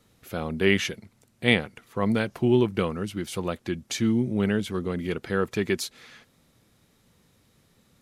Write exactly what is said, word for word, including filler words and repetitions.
Foundation. And from that pool of donors, we've selected two winners who are going to get a pair of tickets